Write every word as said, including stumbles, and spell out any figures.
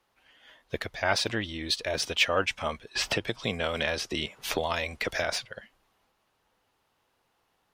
The capacitor used as the charge pump is typically known as the "flying capacitor".